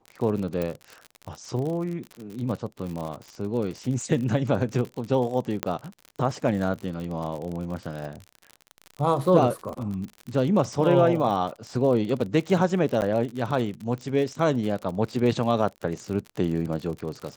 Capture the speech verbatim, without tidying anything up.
聞こえるので、あ、そういう、今ちょっと今、すごい新鮮な今、情報情報というか、確かになっていうのは今思いましたね。ああ、じゃあ、そうですか。うん、じゃあ今それがあ今、すごい、やっぱでき始めたらや、やはりモチベ、さらにやかモチベーションが上がったりするっていう今状況ですか、